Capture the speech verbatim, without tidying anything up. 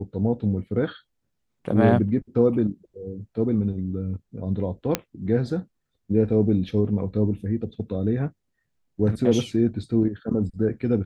والطماطم والفراخ. تمام. وبتجيب توابل توابل من ال... عند العطار جاهزه، اللي هي توابل شاورما او توابل فاهيتا، بتحط عليها وهتسيبها بس ماشي. ايه تستوي خمس دقايق كده